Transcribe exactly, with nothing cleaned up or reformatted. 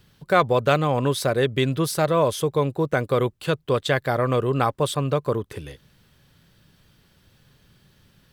ବଦାନ ଅନୁସାରେ ବିନ୍ଦୁସାର ଅଶୋକଙ୍କୁ ତାଙ୍କ ରୁକ୍ଷ ତ୍ୱଚା କାରଣରୁ ନାପସନ୍ଦ କରୁଥିଲେ ।